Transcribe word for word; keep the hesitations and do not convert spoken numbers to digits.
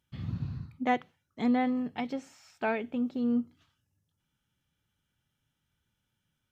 That and then I just started thinking